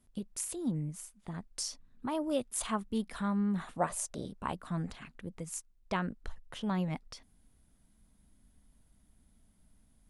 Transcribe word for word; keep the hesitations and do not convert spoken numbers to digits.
It seems that my wits have become rusty by contact with this damp climate.